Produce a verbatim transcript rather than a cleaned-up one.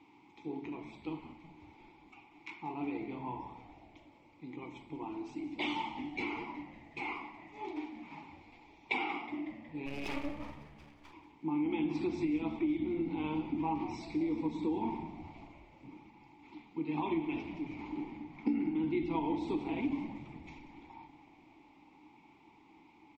två grøfter. Alla väggar har en grøft på varje sida. Eh, mange mennesker sier at Bibelen er vanskelig å forstå, og det har de rett i. Men de tar også feil.